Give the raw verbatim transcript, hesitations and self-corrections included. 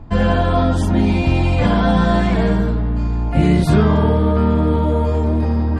tells me I am his own.